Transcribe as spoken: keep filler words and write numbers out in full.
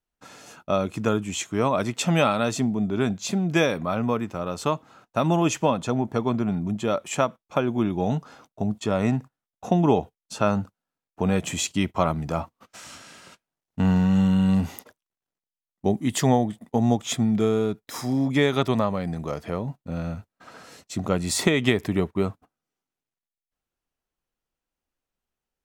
아, 기다려주시고요. 아직 참여 안 하신 분들은 침대 말머리 달아서 단문 오십 원, 장문 백 원 드는 문자 샵 팔구일공, 공짜인 콩으로 사연 보내주시기 바랍니다. 음, 뭐 이층 원목 침대 두 개가 더 남아있는 것 같아요. 네. 지금까지 세 개 드렸고요.